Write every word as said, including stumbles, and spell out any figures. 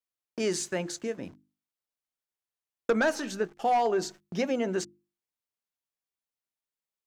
is thanksgiving. The message that Paul is giving in this